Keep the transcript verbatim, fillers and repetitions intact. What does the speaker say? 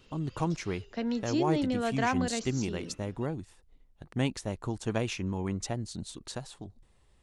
On the contrary, their wider diffusion stimulates their growth and makes their cultivation more intense and successful.